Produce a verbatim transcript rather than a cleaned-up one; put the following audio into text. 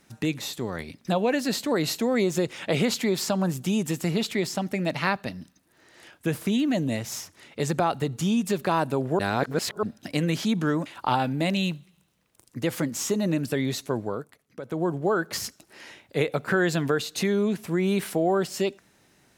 big story. Now, what is a story? A story is a, a history of someone's deeds. It's a history of something that happened. The theme in this is about the deeds of God, the work. In the Hebrew, uh, many different synonyms are used for work, but the word works, it occurs in verse two, three, four, six,